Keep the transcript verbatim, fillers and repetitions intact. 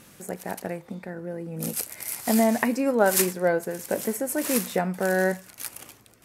like that that I think are really unique. And then I do love these roses, but this is like a jumper